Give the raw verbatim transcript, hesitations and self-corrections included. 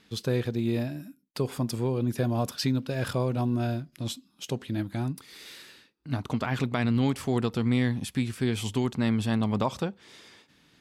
Als tegen die je toch van tevoren niet helemaal had gezien op de echo, dan, uh, dan stop je, neem ik aan. Nou, het komt eigenlijk bijna nooit voor dat er meer spierversels door te nemen zijn dan we dachten.